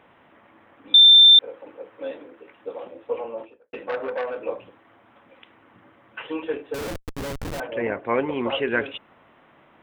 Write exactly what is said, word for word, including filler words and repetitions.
Kontakt mail zdecydowany. Tworzą nam się takie dwa globalne bloki. Chińczycy... Czy Japonii im się zachciało